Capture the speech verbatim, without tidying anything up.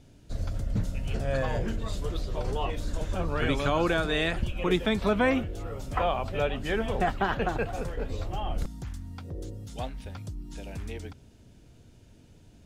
Yeah. Pretty cold out there. What do you think, Cliffy? Oh, bloody beautiful. One thing that I never